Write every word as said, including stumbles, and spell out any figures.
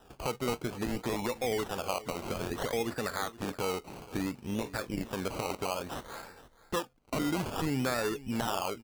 Prognostically, you're always going to have those guys. You're always going to have people who look at you from the sidelines. But at least you know now